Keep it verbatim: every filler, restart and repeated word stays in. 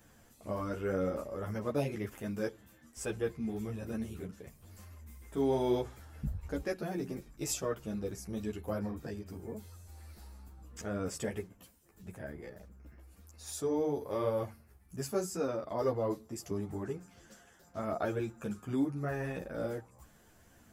और, और हमें पता है कि लिफ्ट के अंदर सब्जेक्ट मूवमेंट ज़्यादा नहीं करते, तो करते तो हैं लेकिन इस शॉट के अंदर इसमें जो रिक्वायरमेंट बताएगी तो वो स्टैटिक uh, दिखाया गया है। So this was all about the story boarding. I will conclude my